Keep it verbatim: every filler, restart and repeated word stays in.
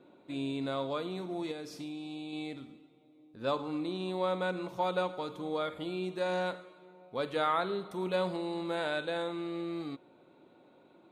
غير يسير ذرني ومن خلقت وحيدا وجعلت له مالا